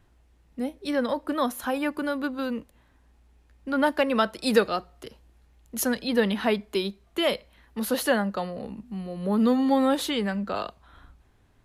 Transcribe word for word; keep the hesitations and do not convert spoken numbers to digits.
ね、井戸の奥の最奥の部分の中にまた井戸があって、その井戸に入っていって、もうそしたらなんかもうもう物々しいなんか